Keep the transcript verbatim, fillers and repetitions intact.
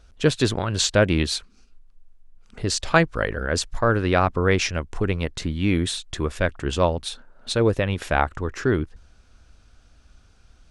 just as one studies his typewriter as part of the operation of putting it to use to effect results, so with any fact or truth.